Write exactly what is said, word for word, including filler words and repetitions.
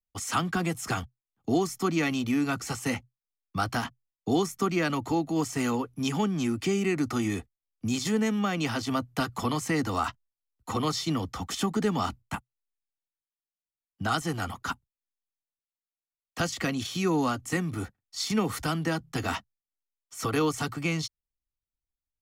さんかげつかんオーストリアに留学させ、またオーストリアの高校生を日本に受け入れるというにじゅうねんまえに始まったこの制度は、この市の特色でもあった。なぜなのか。確かに費用は全部市の負担であったが、それを削減し